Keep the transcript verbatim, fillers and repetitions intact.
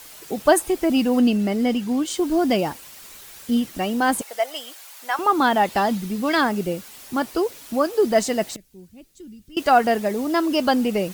ಉಪಸ್ಥಿತರಿರೋ ನಿಮ್ಮೆಲ್ಲರಿಗೂ ಶುಭೋದಯ. ಈ ತ್ರೈಮಾಸಿಕದಲ್ಲಿ ನಮ್ಮ ಮಾರಾಟ ದ್ವಿಗುಣ ಆಗಿದೆ ಮತ್ತು ಒಂದು ದಶಲಕ್ಷಕ್ಕೂ ಹೆಚ್ಚು ರಿಪೀಟ್ ಆರ್ಡರ್‌ಗಳು ನಮ್ಗೆ ಬಂದಿವೆ.